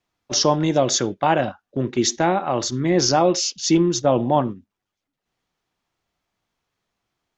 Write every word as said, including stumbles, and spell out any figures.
El somni del seu pare: conquistar els més alts cims del món.